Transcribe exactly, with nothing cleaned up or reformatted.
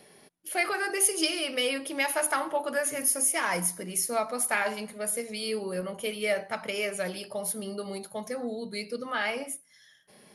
Foi quando eu decidi meio que me afastar um pouco das redes sociais. Por isso a postagem que você viu, eu não queria estar presa ali consumindo muito conteúdo e tudo mais.